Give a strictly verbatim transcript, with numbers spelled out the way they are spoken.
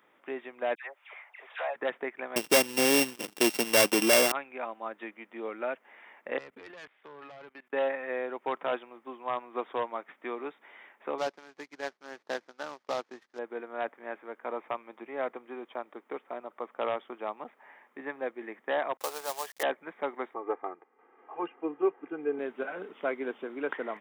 rejimlerde İsrail desteklemekten neyin peşindedirler, hangi amaca gidiyorlar? E, böyle soruları biz de e, röportajımızda uzmanımıza sormak istiyoruz. Sohbetimizdeki ders üniversitesinden Uluslararası İlişkiler Bölümü Öğretim Üyesi ve Karasan Müdürü Yardımcı Doçent Doktor Sayın Abbas Karasu hocamız bizimle birlikte. Abbas hocam hoş geldiniz, saklasınız efendim. Hoş bulduk. Bütün dinleyiciler saygıyla sevgiyle selam.